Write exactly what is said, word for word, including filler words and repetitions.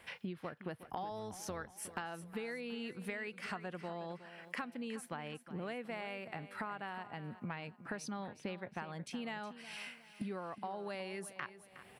You've worked with all sorts of very, very covetable companies like Loewe and Prada and my personal favorite, Valentino. You're always at